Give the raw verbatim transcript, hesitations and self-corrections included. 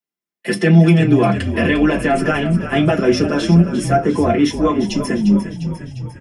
Este mugimenduak erregulatzeaz gain, hainbat gaixotasun izateko arriskua gutxitzen du.